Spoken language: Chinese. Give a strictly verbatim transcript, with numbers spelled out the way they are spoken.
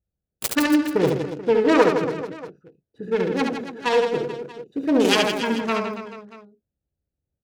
穿水是热水，就是用开水，就是你要穿汤。